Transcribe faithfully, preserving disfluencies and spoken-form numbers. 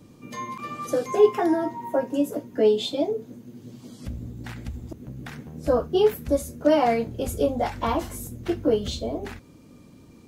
So take a look for this equation. So if the squared is in the x equation,